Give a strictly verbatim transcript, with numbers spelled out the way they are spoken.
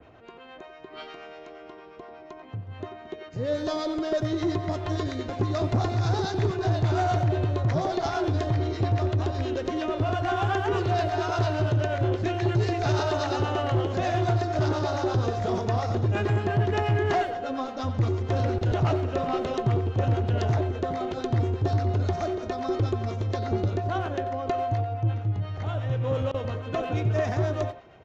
हे लाल मेरी पति देखियो भला झूलेलाल, हो लाल मेरी पति देखियो भला झूलेलाल, जिंदगी का सेवन करा समाज दमादम मस्कल हक दमादम मस्कल हक दमादम मस्कल हक दमादम मस्कल सारे बोलो सारे बोलो बच्चों पीते हैं वो